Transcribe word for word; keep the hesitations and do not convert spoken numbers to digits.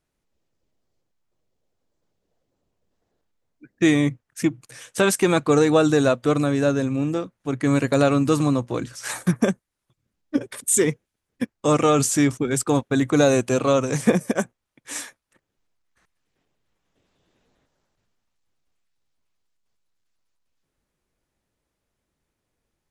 Sí, sí. ¿Sabes qué? Me acordé igual de la peor Navidad del mundo porque me regalaron dos monopolios. Sí, horror, sí, fue, es como película de terror.